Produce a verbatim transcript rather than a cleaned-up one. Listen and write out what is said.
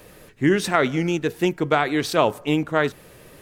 Here's how you need to think about yourself in Christ.